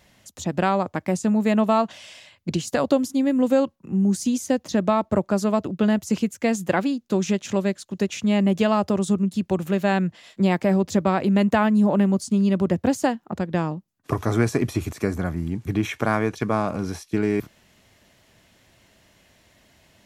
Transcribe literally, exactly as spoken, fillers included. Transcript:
přebral a také se mu věnoval. Když jste o tom s nimi mluvil, musí se třeba prokazovat úplné psychické zdraví? To, že člověk skutečně nedělá to rozhodnutí pod vlivem nějakého třeba i mentálního onemocnění nebo deprese a tak dál? Prokazuje se i psychické zdraví, když právě třeba zjistili